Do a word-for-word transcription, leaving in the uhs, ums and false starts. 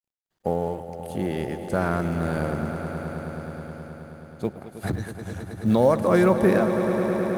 Okay, dann äh, so. Nordeuropäer?